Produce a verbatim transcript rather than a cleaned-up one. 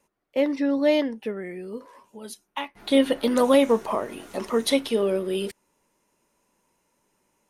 Andrew Landru was active in the Labour Party and particularly